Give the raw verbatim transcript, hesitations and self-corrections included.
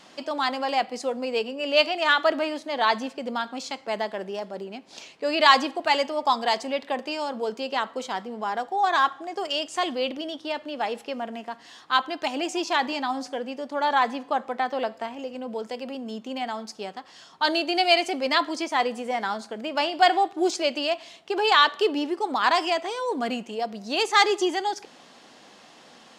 ये तो हम आने वाले एपिसोड में ही देखेंगे। लेकिन यहाँ पर भाई उसने राजीव के दिमाग में शक पैदा कर दिया है परी ने, क्योंकि राजीव को पहले तो वो कॉन्ग्रेचुलेट करती है और बोलती है कि आपको शादी मुबारक हो, और आपने तो एक साल वेट भी नहीं किया अपनी वाइफ के मरने का, आपने पहले से ही शादी अनाउंस कर दी। तो थोड़ा राजीव को अटपटा तो लगता है, लेकिन वो बोलता है कि भाई नीति ने अनाउंस किया था और नीति ने मेरे से बिना पूछे सारी चीज़ें अनाउंस कर दी। वहीं पर वो पूछ लेती है कि भाई आपकी बीवी को मारा गया था या वो मरी थी। अब ये सारी चीज़ें ना उसके